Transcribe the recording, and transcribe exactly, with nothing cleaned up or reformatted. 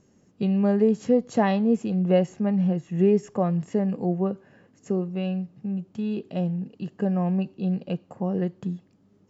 In Malaysia, Chinese investment has raised concern over sovereignty and economic inequality.